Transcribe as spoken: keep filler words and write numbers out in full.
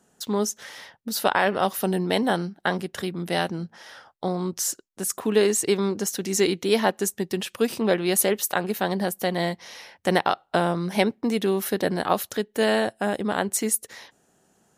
muss, muss vor allem auch von den Männern angetrieben werden. Und das Coole ist eben, dass du diese Idee hattest mit den Sprüchen, weil du ja selbst angefangen hast, deine, deine ähm, Hemden, die du für deine Auftritte äh, immer anziehst,